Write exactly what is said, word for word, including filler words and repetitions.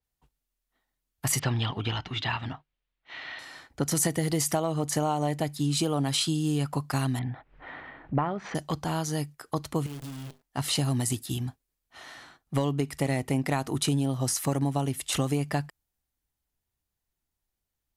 Asi to měl udělat už dávno. To, co se tehdy stalo, ho celá léta tížilo na šíji jako kámen. Bál se otázek, odpovědí a všeho mezi tím. Volby, které tenkrát učinil, ho sformovaly v člověka,